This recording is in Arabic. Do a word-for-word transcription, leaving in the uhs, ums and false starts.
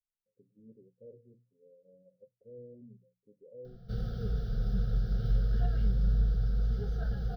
تدوير وتارجت وارقام وكي بي اي.